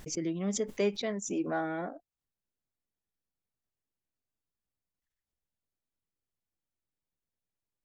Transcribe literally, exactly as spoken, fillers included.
Se le vino ese techo encima.